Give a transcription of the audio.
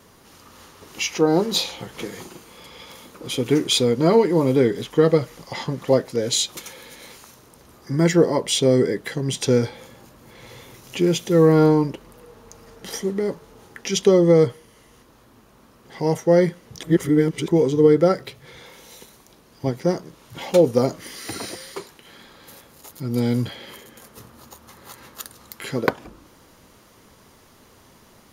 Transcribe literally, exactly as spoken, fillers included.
strands. Okay, so do so now what you want to do is grab a, a hunk like this, measure it up so it comes to just around about just over halfway, three quarters of the way back, like that. Hold that and then cut it.